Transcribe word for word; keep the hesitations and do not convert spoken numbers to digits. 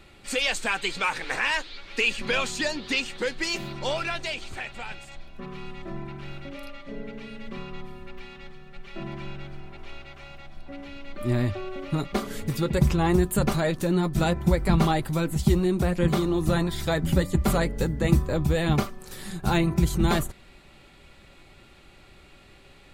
Zuerst fertig machen, hä? Dich Bürschchen, dich Püppi oder dich Fettwanz? Yay. Jetzt wird der Kleine zerteilt, denn er bleibt Wacker Mike, weil sich in dem Battle hier nur seine Schreibschwäche zeigt. Er denkt, er wäre eigentlich nice.